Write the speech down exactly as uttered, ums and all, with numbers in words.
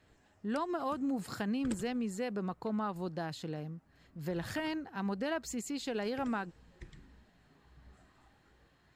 לא מאוד מובחנים זה מזה במקום העבודה שלהם, ולכן המודל הבסיסי של העיר המעגלית